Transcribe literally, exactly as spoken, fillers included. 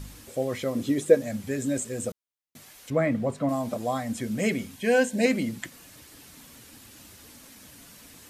Fuller Show in Houston, and business is a... Dwayne, what's going on with the Lions, who maybe, just maybe,